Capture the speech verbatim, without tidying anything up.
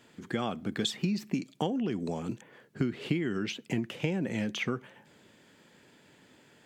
of God, because He's the only one who hears and can answer